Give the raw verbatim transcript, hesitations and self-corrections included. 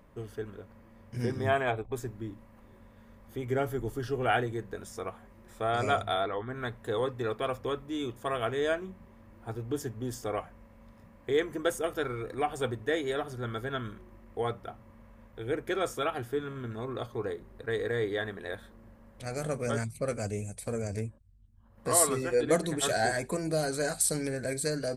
شوف الفيلم ده، فيلم يعني هتتبسط بيه، في جرافيك وفي شغل عالي جدا الصراحه. اه. فلا لو منك ودي، لو تعرف تودي وتتفرج عليه يعني هتتبسط بيه الصراحه. هي يمكن بس اكتر لحظه بتضايق هي لحظه لما فينوم ودع، غير كده الصراحه الفيلم من اوله لاخره رايق رايق رايق يعني من الاخر. هجرب، انا بس هتفرج عليه هتفرج عليه. اه بس نصيحتي ليك برضو مش حاسس. هيكون بقى زي احسن من الاجزاء اللي